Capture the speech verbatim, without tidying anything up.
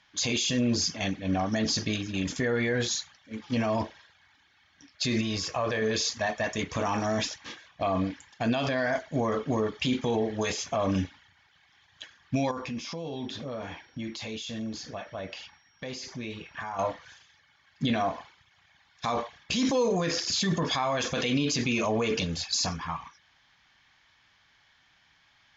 mutations and, and are meant to be the inferiors, you know, to these others that, that they put on Earth. Um, another were, were people with um, more controlled uh, mutations, like like basically how, you know, how people with superpowers, but they need to be awakened somehow.